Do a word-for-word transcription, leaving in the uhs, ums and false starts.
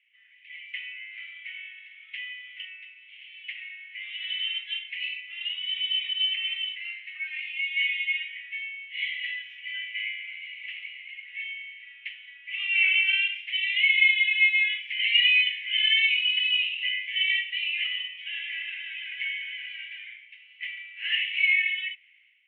I hear the